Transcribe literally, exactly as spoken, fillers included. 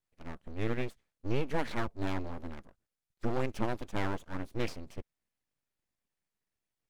but our communities need your help now more than ever. Join Toronto Towers on its mission to